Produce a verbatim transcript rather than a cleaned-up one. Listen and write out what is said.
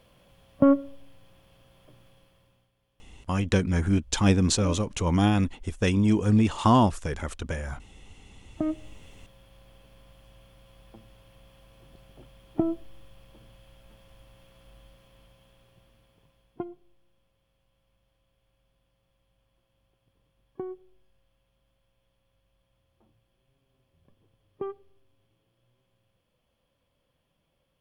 I don't know who'd tie themselves up to a man if they knew only half they'd have to bear.